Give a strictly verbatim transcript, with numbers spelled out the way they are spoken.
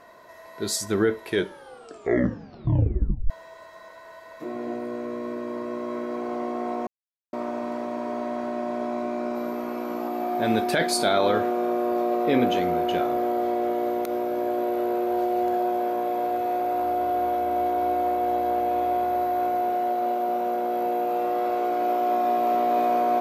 This is the rip kit. And the Textiler imaging the job.